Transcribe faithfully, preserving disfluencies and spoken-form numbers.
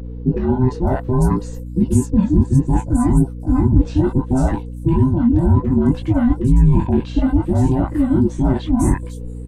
E-commerce platforms, because businesses that grow, grow with Shopify. You want more to launch trial period at shopify dot com slash work.